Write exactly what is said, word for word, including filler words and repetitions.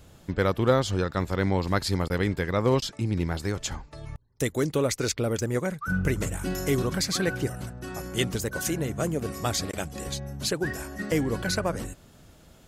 Temperaturas, hoy alcanzaremos máximas de veinte grados y mínimas de ocho. ¿Te cuento las tres claves de mi hogar? Primera, Eurocasa Selección. Ambientes de cocina y baño de los más elegantes. Segunda, Eurocasa Babel.